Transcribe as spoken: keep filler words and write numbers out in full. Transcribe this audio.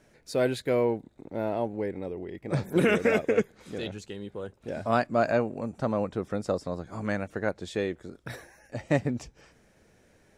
So I just go, uh, I'll wait another week and I'll figure it out. Like, dangerous know. game you play. Yeah. I, my, I, one time I went to a friend's house and I was like, oh man, I forgot to shave. Cause, and